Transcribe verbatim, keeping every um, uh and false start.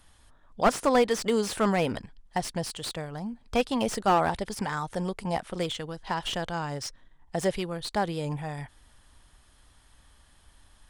"What's the latest news from Raymond?" asked Mister Sterling, taking a cigar out of his mouth and looking at Felicia with half-shut eyes, as if he were studying her.